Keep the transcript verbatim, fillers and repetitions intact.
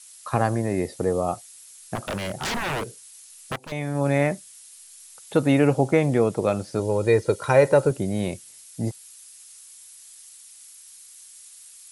絡みで、それは。なんかね、ある保険をね、ちょっといろいろ保険料とかの都合で、それ変えたときに、